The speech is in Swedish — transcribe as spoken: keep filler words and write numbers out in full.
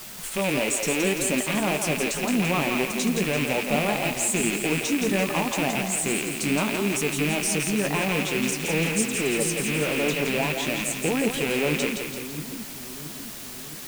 Fullness to lips in adults over twenty-one with Juvederm Volbella X C or Juvederm Ultra X C. Do not use if you have severe allergies or a history of severe allergic reactions, or if you're allergic